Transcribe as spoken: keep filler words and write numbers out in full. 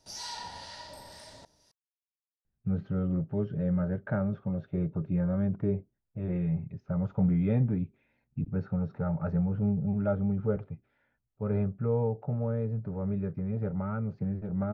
nuestros grupos eh, más cercanos con los que cotidianamente eh, estamos conviviendo y, y pues con los que vam- hacemos un, un lazo muy fuerte. Por ejemplo, ¿cómo es en tu familia? ¿Tienes hermanos? ¿Tienes hermanas?